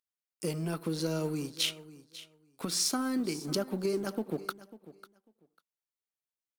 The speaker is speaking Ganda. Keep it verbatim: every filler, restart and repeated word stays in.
ennaku za wiiki ku Sande nja kugendako ku